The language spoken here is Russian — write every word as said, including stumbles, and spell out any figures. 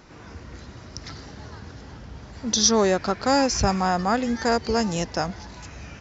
джой а какая самая маленькая планета